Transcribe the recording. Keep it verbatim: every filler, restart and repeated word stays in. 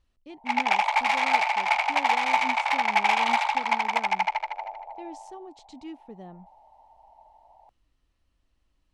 It must be delightful to feel well and strong while one's children are young. There is so much to do for them.